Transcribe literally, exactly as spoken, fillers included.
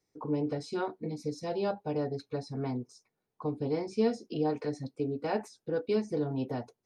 documentació necessària per a desplaçaments, conferències i altres activitats pròpies de la unitat.